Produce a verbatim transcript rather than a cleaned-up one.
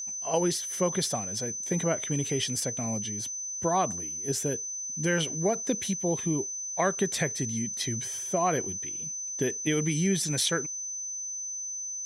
always focused on as I think about communications technologies broadly is that there's what the people who architected YouTube thought it would be, that it would be used in a certain